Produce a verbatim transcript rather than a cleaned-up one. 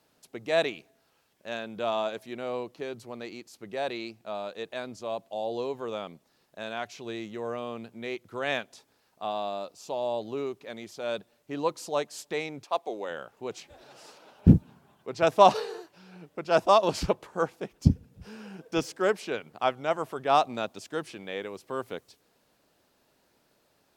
spaghetti. And uh, if you know kids, when they eat spaghetti, uh, it ends up all over them. And actually, your own Nate Grant uh, saw Luke, and he said, he looks like stained Tupperware, which, which I thought, which I thought was a perfect description. I've never forgotten that description, Nate. It was perfect.